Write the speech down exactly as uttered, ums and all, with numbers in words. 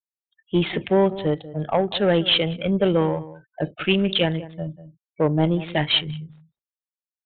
He supported an alteration in the law of primogeniture for many sessions.